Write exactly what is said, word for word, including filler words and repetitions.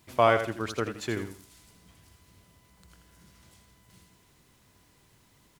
five through verse thirty-two.